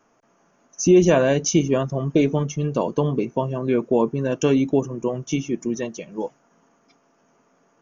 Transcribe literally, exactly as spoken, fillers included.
接下来气旋从背风群岛东北方向掠过，并在这一过程中继续逐渐减弱。